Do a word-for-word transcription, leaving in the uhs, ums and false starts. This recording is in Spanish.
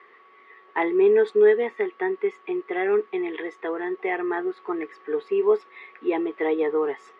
Al menos nueve asaltantes entraron en el restaurante armados con explosivos y ametralladoras.